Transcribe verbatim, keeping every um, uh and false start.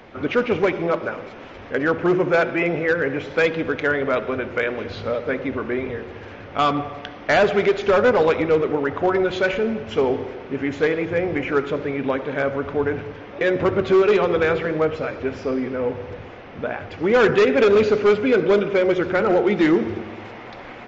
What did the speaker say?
The church is waking up now, and you're proof of that being here, and just thank you for caring about blended families. Uh, thank you for being here. Um, as we get started, I'll let you know that we're recording this session, so if you say anything, be sure it's something you'd like to have recorded in perpetuity on the Nazarene website, just so you know that. We are David and Lisa Frisbee, and blended families are kind of what we do.